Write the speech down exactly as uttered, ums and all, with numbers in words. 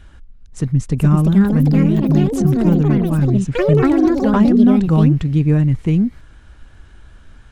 said Mister Garland, when they had made some further inquiries of him. "I am not going to give you anything.